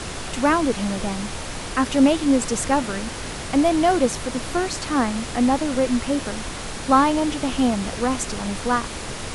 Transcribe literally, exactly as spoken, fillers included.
drowned him again, after making his discovery, and then noticed for the first time another written paper lying under the hand that rested on his lap.